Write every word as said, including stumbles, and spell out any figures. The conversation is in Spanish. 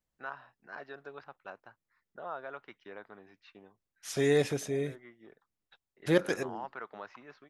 Nah, nah, yo no tengo esa plata. No, haga lo que quiera con ese chino. Sí, sí, Haga lo sí. que quiera. Y el otro, Fíjate, no, pero ¿cómo así es suyo?